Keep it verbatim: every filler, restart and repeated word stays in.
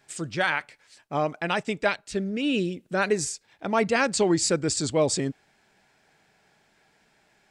for Jack. Um, and I think that, to me, that is, and my dad's always said this as well, saying,